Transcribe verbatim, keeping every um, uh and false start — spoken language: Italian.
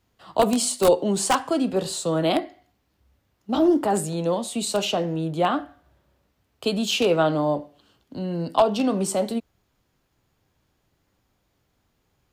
Ho visto un sacco di persone, ma un casino sui social media, che dicevano oggi non mi sento di